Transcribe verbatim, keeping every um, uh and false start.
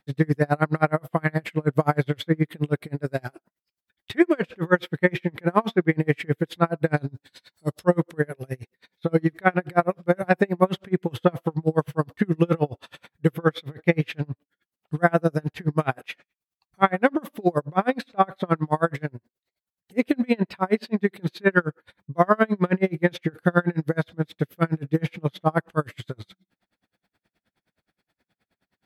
to do that. I'm not a financial advisor, so you can look into that. Too much diversification can also be an issue if it's not done appropriately. So you've kind of got to, but I think most people suffer more from too little diversification rather than too much. All right, number four, buying stocks on margin. It can be enticing to consider borrowing money against your current investments to fund additional stock purchases.